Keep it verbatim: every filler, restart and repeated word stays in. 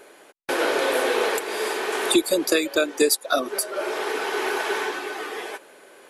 You can take that desk out.